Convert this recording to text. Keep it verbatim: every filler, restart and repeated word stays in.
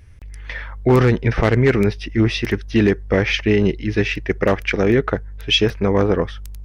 Уровень информированности и усилий в деле поощрения и защиты прав человека существенно возрос.